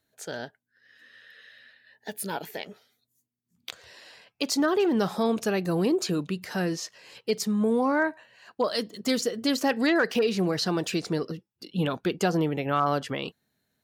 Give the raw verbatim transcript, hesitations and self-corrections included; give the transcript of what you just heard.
It's a, that's not a thing. It's not even the homes that I go into because it's more, well, it, there's there's that rare occasion where someone treats me, you know, doesn't even acknowledge me.